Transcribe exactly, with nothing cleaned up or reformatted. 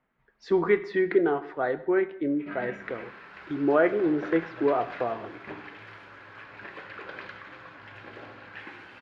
Suche Züge nach Freiburg im Breisgau, die morgen um sechs Uhr abfahren.